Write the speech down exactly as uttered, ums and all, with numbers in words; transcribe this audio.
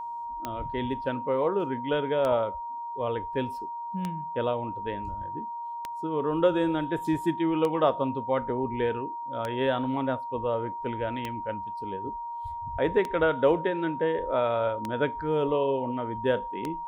వెళ్ళి చనిపోయేవాళ్ళు రెగ్యులర్గా వాళ్ళకి తెలుసు ఎలా ఉంటుంది అనేది. సో రెండోది ఏంటంటే సీసీటీవీలో కూడా అతనితో పాటు ఎవరు లేరు, ఏ అనుమానాస్పద వ్యక్తులు కానీ ఏం కనిపించలేదు. అయితే ఇక్కడ డౌట్ ఏంటంటే మెదక్లో ఉన్న విద్యార్థి